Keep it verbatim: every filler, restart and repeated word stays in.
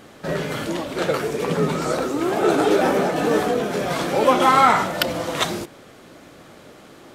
おばさん